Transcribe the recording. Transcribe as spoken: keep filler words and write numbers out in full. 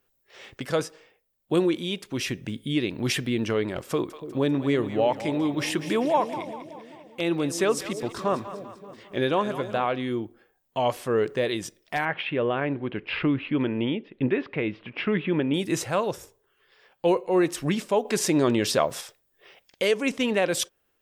Because when we eat, we should be eating. We should be enjoying our food. When we're walking, we should be walking. And when salespeople come and they don't have a value offer that is actually aligned with a true human need, in this case, the true human need is health, or, or it's refocusing on yourself. Everything that is